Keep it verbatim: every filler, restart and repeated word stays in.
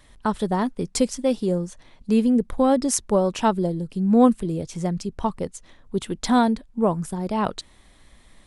After that they took to their heels, leaving the poor despoiled traveller looking mournfully at his empty pockets, which were turned wrong side out.